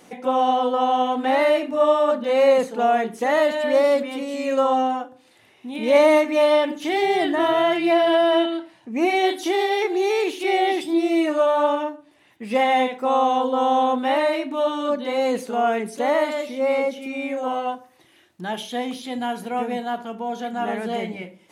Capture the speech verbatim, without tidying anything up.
Коло mej bude slunce svietilo, neviem, či na ja, vieči mi ešte snilo, že kolo mej bude slunce svietilo. Na szczęście, na zdrowie, na to Boże Narodzenie.